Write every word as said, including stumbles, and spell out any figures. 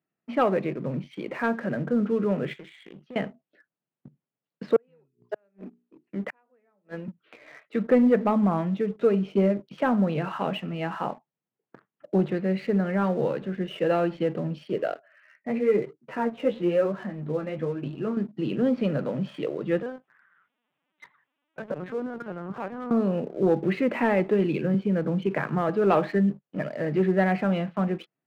效的这个东西，它可能更注重的是实践，所以嗯，它会让我们就跟着帮忙，就做一些项目也好，什么也好，我觉得是能让我就是学到一些东西的。但是它确实也有很多那种理论理论性的东西，我觉得呃，怎么说呢？可能好像我不是太对理论性的东西感冒，就老师呃，就是在那上面放着